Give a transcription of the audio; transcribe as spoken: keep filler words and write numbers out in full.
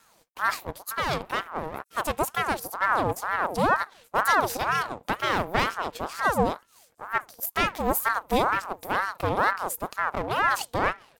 Хотя ты сказал, что тебе нравится дело, но тебе все равно такая важная часть жизни. Ставки на самом деле важны два экономика, с такого проблема, что